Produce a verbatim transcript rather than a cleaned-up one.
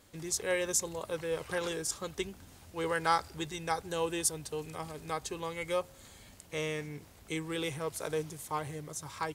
In this area, there's a lot. Uh, there, apparently, there's hunting. We were not. We did not know this until not, not too long ago, and it really helps identify him as a high